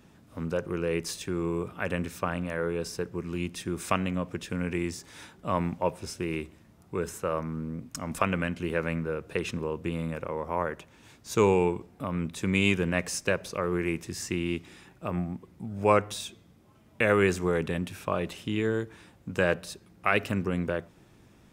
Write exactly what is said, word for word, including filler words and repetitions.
Um, that relates to identifying areas that would lead to funding opportunities, um, obviously with um, um, fundamentally having the patient well-being at our heart. So um, to me, the next steps are really to see um, what areas were identified here that I can bring back